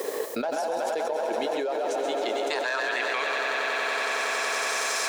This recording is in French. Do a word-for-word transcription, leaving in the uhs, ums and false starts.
Masson fréquente le milieu artistique et littéraire de l'époque.